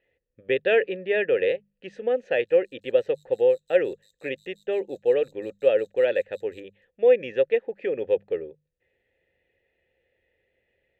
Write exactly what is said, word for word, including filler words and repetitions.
Better ইণ্ডিয়াৰ দৰে কিছুমান ছাইটৰ ইতিবাচক খবৰ আৰু কৃতিত্বৰ ওপৰত গুৰুত্ব আৰোপ কৰা লেখা পঢ়ি মই নিজকে সুখী অনুভৱ কৰোঁ।